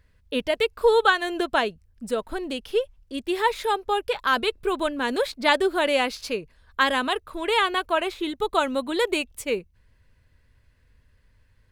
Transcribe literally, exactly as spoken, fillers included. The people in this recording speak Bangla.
এটাতে খুব আনন্দ পাই যখন দেখি ইতিহাস সম্পর্কে আবেগপ্রবণ মানুষ জাদুঘরে আসছে আর আমার খুঁড়ে আনা করা শিল্পকর্মগুলো দেখছে।